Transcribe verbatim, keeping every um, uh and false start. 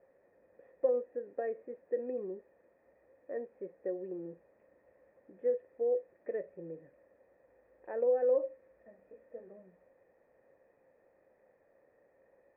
Sponsored by Sister Minnie and Sister Winnie. Just for Krasimir. Alô, alô? And Sister Luna.